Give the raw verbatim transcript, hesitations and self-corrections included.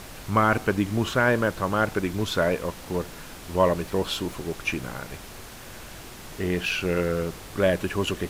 már pedig muszáj, mert ha már pedig muszáj, akkor valamit rosszul fogok csinálni. És uh, lehet, hogy hozok egy